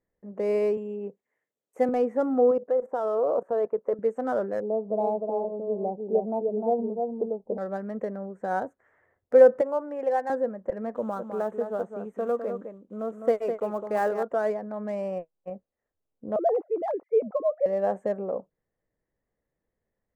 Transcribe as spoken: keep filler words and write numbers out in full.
de y se me hizo muy pesado, o sea, de que te empiezan a doler los brazos y las piernas y esos músculos que normalmente no usas. Pero tengo mil ganas de meterme como a clases o así, solo que no sé, como que algo todavía no me, no me decide al cien como querer hacerlo.